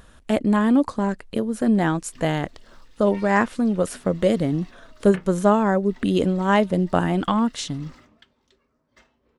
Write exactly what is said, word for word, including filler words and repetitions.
At nine o'clock, it was announced that, though raffling was forbidden, the bazaar would be enlivened by an auction.